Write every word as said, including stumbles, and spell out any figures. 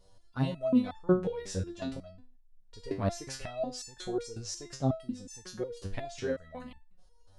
I am wanting a herd boy, said the gentleman, to take my six cows, six horses, six donkeys, and six goats to pasture every morning.